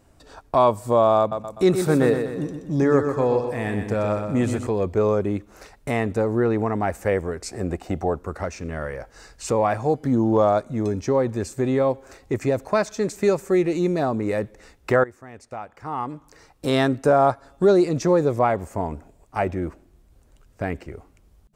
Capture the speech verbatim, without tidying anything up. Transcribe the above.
of uh, infinite lyrical and uh, musical ability, and uh, really one of my favorites in the keyboard percussion area. So I hope you, uh, you enjoyed this video. If you have questions, feel free to email me at gary frantz dot com, and uh, really enjoy the vibraphone. I do. Thank you.